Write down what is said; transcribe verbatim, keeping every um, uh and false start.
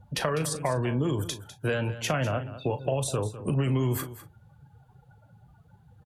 tariffs are removed, then China will also remove